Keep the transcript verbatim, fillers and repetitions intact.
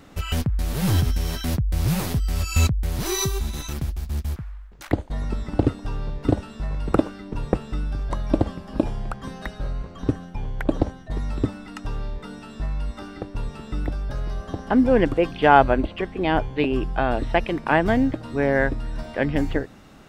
I'm doing a big job. I'm stripping out the uh, second island where Dungeon